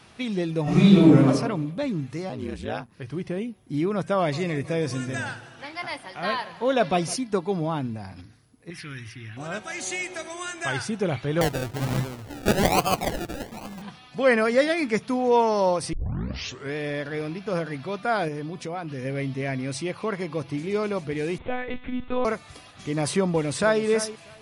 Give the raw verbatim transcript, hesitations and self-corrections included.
del dos mil uno, pasaron veinte años ya. ¿Estuviste ahí? Y uno estaba allí en el Estadio Centenario. Dan ganas de saltar. Hola, paisito, ¿cómo andan? Eso decía. Hola, paisito, ¿cómo andan? Paisito las pelotas. Bueno, y hay alguien que estuvo sí, eh, redonditos de ricota desde mucho antes de veinte años, y es Jorge Costigliolo, periodista, escritor, que nació en Buenos Aires.